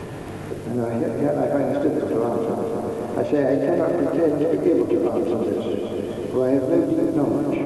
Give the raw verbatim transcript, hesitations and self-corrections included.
And I, I've understood the answer. I say I cannot pretend to be able to answer this, for I have no knowledge.